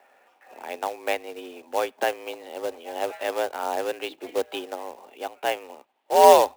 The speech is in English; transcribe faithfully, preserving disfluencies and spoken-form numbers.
I now man already. Boy time means haven't you haven't haven't uh, haven't reached puberty now. Young time. Oh.